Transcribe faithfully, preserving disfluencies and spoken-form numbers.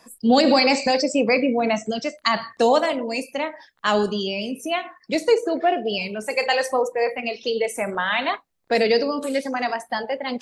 Muy buenas noches, Ivette, y buenas noches a toda nuestra audiencia. Yo estoy súper bien, no sé qué tal les fue a ustedes en el fin de semana, pero yo tuve un fin de semana bastante tranquilo.